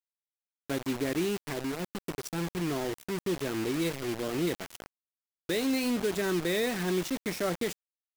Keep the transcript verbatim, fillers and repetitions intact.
و دیگری طبیعتی که به سمت ناسوت جنبه حیوانی بشر. بین این دو جنبه همیشه کشاکش